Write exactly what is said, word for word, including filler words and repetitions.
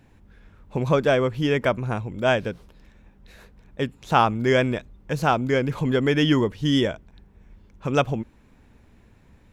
ผมเข้าใจว่าพี่จะกลับมาหาผมได้แต่ไอ้สามเดือนเนี่ยไอ้สามเดือนที่ผมจะไม่ได้อยู่กับพี่อ่ะสำหรับผม